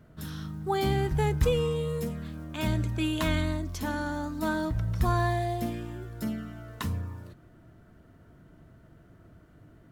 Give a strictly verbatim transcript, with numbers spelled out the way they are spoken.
Where the deer and the antelope play.